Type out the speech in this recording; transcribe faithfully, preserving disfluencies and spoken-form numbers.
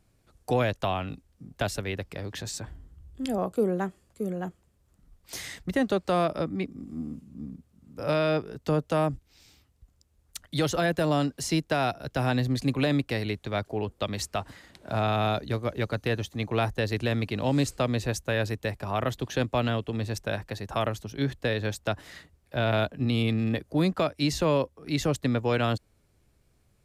koetaan tässä viitekehyksessä. Joo, kyllä, kyllä. Miten tota, mi, ö, tota, jos ajatellaan sitä tähän esimerkiksi niin kuin lemmikkeihin liittyvää kuluttamista, ää, joka, joka tietysti niin kuin lähtee siitä lemmikin omistamisesta ja sitten ehkä harrastukseen paneutumisesta ja ehkä siitä harrastusyhteisöstä, ää, niin kuinka iso, isosti me voidaan